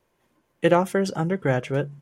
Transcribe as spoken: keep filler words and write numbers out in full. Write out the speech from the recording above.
It offers undergraduate